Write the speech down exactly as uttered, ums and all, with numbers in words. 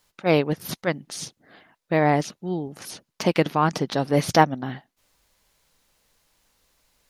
prey with sprints, whereas wolves take advantage of their stamina.